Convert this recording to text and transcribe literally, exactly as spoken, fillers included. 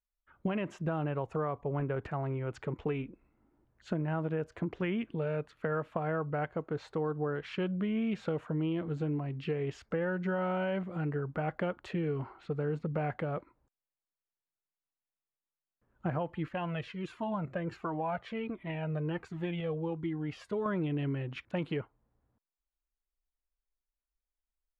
When it's done, it'll throw up a window telling you it's complete. So now that it's complete, let's verify our backup is stored where it should be. So for me, it was in my J spare drive under backup two. So there's the backup. I hope you found this useful, and thanks for watching, and the next video will be restoring an image. Thank you.